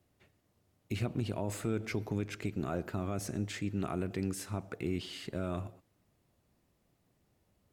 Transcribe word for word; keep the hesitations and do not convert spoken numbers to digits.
Ich habe mich auch für Djokovic gegen Alcaraz entschieden. Allerdings habe ich äh,